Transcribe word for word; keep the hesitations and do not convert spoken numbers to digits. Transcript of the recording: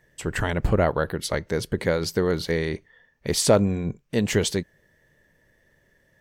were trying to put out records like this because there was a, a sudden interest.